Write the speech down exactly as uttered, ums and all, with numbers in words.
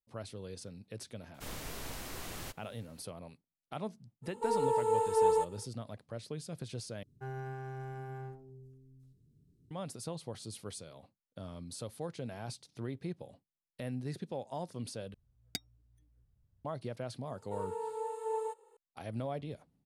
press release, and it's going to happen. I don't, you know, so I don't, I don't, that doesn't look like what this is, though. This is not like press release stuff. It's just saying months that Salesforce is for sale. Um, so Fortune asked three people, and these people, all of them said, Mark, you have to ask Mark, or I have no idea.